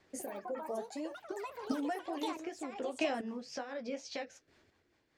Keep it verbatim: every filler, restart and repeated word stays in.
रायपुर पहुंची। मुंबई पुलिस के सूत्रों के अनुसार जिस शख्स